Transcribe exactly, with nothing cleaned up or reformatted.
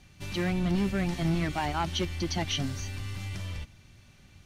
during maneuvering and nearby object detections.